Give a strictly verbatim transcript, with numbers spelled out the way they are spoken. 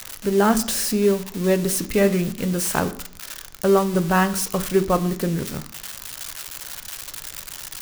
The last Sioux were disappearing in the south, along the banks of Republican River.